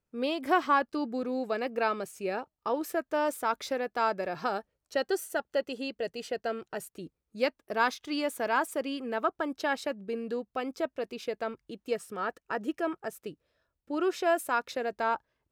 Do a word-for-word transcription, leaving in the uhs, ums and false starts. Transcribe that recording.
मेघहातुबुरु वनग्रामस्य औसतसाक्षरतादरः चतुःसप्ततिः प्रतिशतम् अस्ति, यत् राष्ट्रियसरासरी नवपञ्चाशत् बिन्दु पञ्च प्रतिशतम् इत्यस्मात् अधिकम् अस्ति, पुरुष साक्षरता